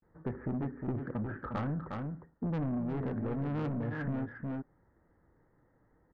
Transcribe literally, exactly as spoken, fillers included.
befindet sich am Strand in der Nähe der London National